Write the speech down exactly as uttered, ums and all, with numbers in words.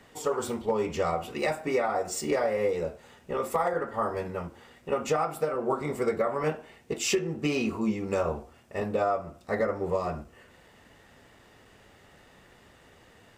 service employee jobs, the F B I, the C I A, the, you know, the fire department, um, you know, jobs that are working for the government, it shouldn't be who you know. And um, I got to move on.